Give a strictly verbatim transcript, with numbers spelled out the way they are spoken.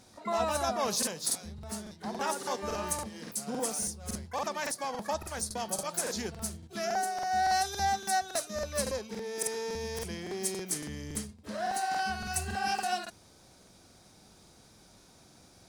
Palma da mão, gente. Tá faltando duas. Falta mais palma, falta mais palma, eu acredito. Lê, lê, lê, lê, lê, lê, lê, lê, lê.